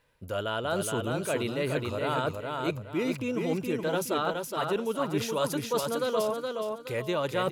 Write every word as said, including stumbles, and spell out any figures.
दलालान सोदून काडिल्ल्या ह्या घरांत एक बिल्ट इन होम थिएटर आसा हाचेर म्हजो विश्वासच बसना जालो. केदें अजाप!